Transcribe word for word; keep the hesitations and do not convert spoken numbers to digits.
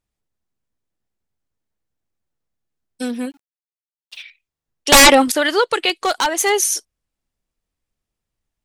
Ujú. Claro, sobre todo porque hay co a veces